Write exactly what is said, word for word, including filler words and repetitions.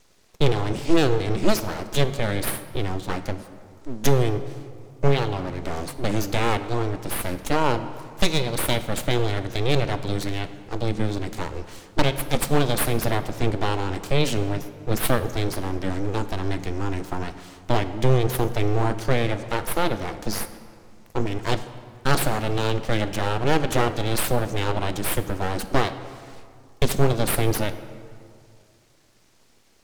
you know, and him in his life, Jim Carrey's, you know, like a, doing, we all know what he does, but his dad going with the safe job, thinking it was safe for his family and everything, he ended up losing it. I believe he was an accountant. But it's, it's one of those things that I have to think about on occasion with, with certain things that I'm doing. Not that I'm making money from it, but like doing something more creative outside of that. Because, I mean, I also had a non-creative job, and I have a job that is sort of now, but I just supervise. But it's one of those things that